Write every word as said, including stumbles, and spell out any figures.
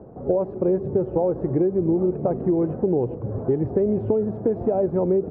posse para esse pessoal, esse grande número que está aqui hoje conosco. Eles têm missões especiais realmente